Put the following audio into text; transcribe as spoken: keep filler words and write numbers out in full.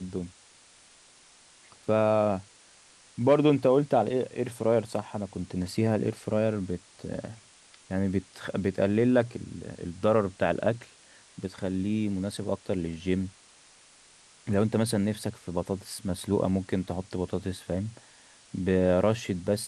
الدنيا. ف برضو انت قلت على الاير فراير، صح، انا كنت ناسيها. الاير فراير بت يعني بت... بتقلل لك ال- الضرر بتاع الاكل، بتخليه مناسب اكتر للجيم. لو انت مثلا نفسك في بطاطس مسلوقة، ممكن تحط بطاطس، فاهم، برشة بس